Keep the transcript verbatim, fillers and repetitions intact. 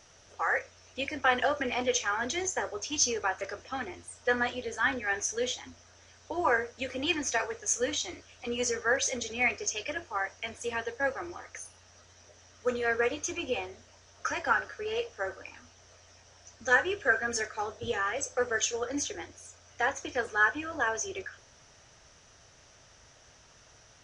part, you can find open-ended challenges that will teach you about the components, then let you design your own solution. Or you can even start with the solution and use reverse engineering to take it apart and see how the program works. When you are ready to begin, click on Create Program. LabVIEW programs are called V Is or virtual instruments. That's because LabVIEW allows you to create